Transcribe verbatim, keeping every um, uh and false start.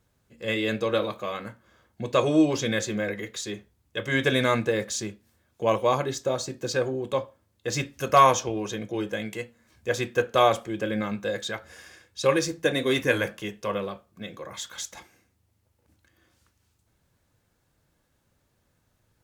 Ei, en todellakaan. Mutta huusin esimerkiksi ja pyytelin anteeksi, kun alkoi ahdistaa sitten se huuto. Ja sitten taas huusin kuitenkin. Ja sitten taas pyytelin anteeksi. Ja se oli sitten niin kuin itsellekin todella niin kuin raskasta.